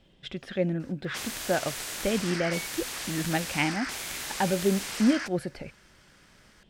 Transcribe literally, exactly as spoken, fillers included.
Unterstützerinnen und Unterstützer auf Steady. Leider gibt es dieses Mal keine. Aber wenn ihr große Töchter